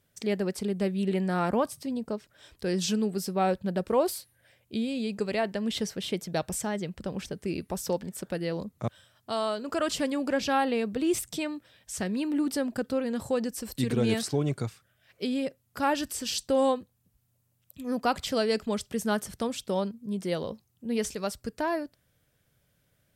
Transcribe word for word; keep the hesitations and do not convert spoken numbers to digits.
Следователи давили на родственников, то есть жену вызывают на допрос, и ей говорят, да мы сейчас вообще тебя посадим, потому что ты пособница по делу. А... А, ну, короче, они угрожали близким, самим людям, которые находятся в тюрьме. Играли в слоников. И кажется, что, ну, как человек может признаться в том, что он не делал? Ну, если вас пытают,